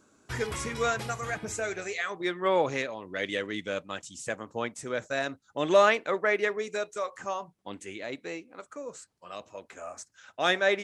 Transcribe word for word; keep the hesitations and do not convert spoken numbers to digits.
Welcome to another episode of the Albion Roar here on Radio Reverb ninety-seven point two F M, online at radio reverb dot com, on D A B, and of course on our podcast. I'm A D